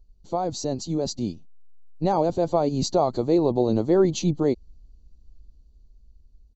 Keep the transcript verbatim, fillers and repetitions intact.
five cents U S D. Now F F I E stock available in a very cheap rate.